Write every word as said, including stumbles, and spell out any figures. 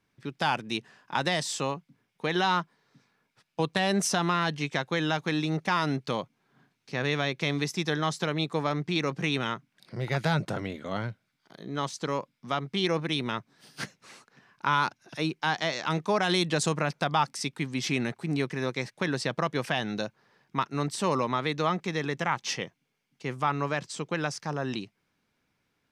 più tardi. Adesso quella potenza magica, quella, quell'incanto che aveva che ha investito il nostro amico vampiro prima. Mica tanto amico, eh? Il nostro vampiro prima ha, ha, ha, ancora leggia sopra il Tabaxi qui vicino, e quindi io credo che quello sia proprio Fend. Ma non solo, ma vedo anche delle tracce che vanno verso quella scala lì.